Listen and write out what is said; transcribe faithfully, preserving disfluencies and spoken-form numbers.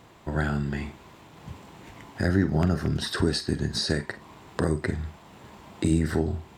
around me. Every one of them's twisted and sick, broken, evil,